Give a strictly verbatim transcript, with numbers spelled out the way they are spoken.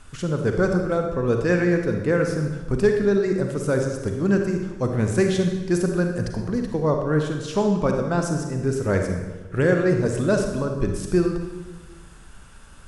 The of the Petrograd proletariat and garrison particularly emphasizes the unity, organization, discipline, and complete cooperation shown by the masses in this rising. Rarely has less blood been spilled